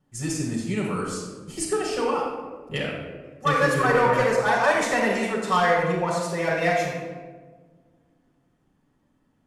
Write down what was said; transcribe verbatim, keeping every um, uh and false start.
exists in this universe, he's going to show up. Yeah. Right, that's what I don't get is I, I understand that he's retired and he wants to stay out of the action.